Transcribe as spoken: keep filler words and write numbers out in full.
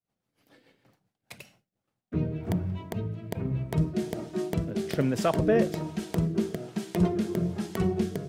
Let's trim this up a bit.